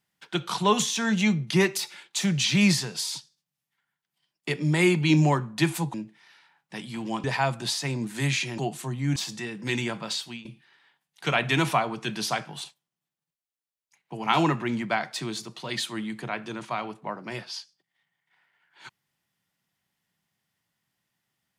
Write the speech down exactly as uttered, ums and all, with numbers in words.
The closer you get to Jesus, it may be more difficult that you want to have the same vision for you did. Many of us, we could identify with the disciples. But what I want to bring you back to is the place where you could identify with Bartimaeus.